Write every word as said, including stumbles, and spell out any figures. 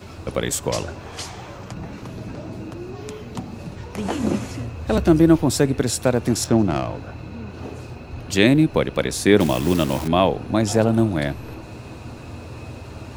para a escola. Ela também não consegue prestar atenção na aula. Jenny pode parecer uma aluna normal, mas ela não é.